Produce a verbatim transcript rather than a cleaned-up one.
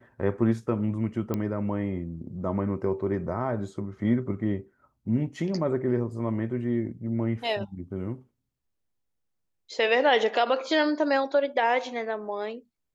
É por isso também um dos motivos também da mãe, da mãe não ter autoridade sobre o filho, porque não tinha mais aquele relacionamento de, de mãe e É, filho, entendeu? isso é verdade. Acaba que tirando também a autoridade, né, da mãe.